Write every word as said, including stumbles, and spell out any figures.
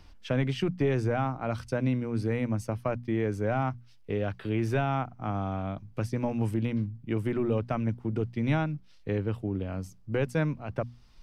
שהנגישות תהיה זהה, הלחצנים יהיו זהים, השפה תהיה זהה, הקריזה, הפסים המובילים יובילו לאותם נקודות עניין וכו'. אז בעצם אתה